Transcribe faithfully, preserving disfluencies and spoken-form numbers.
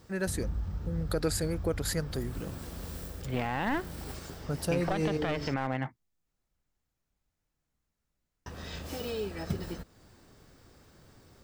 generación, un catorce mil cuatrocientos yo creo. ¿Ya? ¿En cuánto que... está ese más o menos?